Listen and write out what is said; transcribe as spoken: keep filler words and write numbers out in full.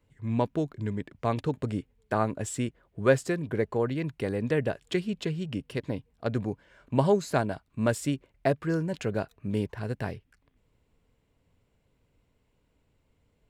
ꯃꯄꯣꯛ ꯅꯨꯃꯤꯠ ꯄꯥꯡꯊꯣꯛꯄꯒꯤ ꯇꯥꯡ ꯑꯁꯤ ꯋꯦꯁꯇꯔꯟ ꯒ꯭ꯔꯦꯒꯣꯔꯤꯌꯟ ꯀꯦꯂꯦꯟꯗꯔꯗ ꯆꯍꯤ ꯆꯍꯤꯒꯤ ꯈꯦꯠꯅꯩ, ꯑꯗꯨꯕꯨ ꯃꯍꯧꯁꯥꯅ ꯃꯁꯤ ꯑꯦꯄ꯭ꯔꯤꯜ ꯅꯠꯇ꯭ꯔꯒ ꯃꯦ ꯊꯥꯗ ꯇꯥꯏ꯫